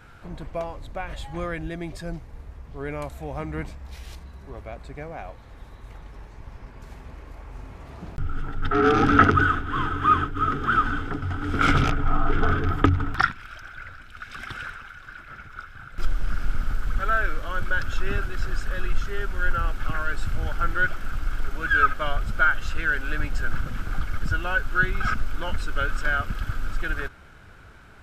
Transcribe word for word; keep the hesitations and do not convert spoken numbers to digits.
Welcome to Bart's Bash. We're in Lymington. We're in R four hundred. We're about to go out. Hello, I'm Matt Sheehan. This is Ellie Sheehan. We're in our R S four hundred and we're doing Bart's Bash here in Lymington. It's a light breeze, lots of boats out. It's going to be a